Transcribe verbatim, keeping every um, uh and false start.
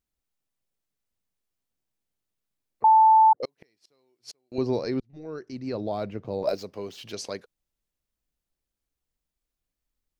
Okay, so so it was a- it was more ideological as opposed to just like